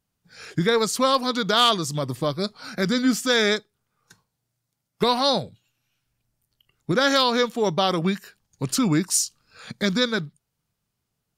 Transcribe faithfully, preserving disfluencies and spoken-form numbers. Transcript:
You gave us twelve hundred dollars, motherfucker, and then you said, go home. Well, they held him for about a week or two weeks, and then the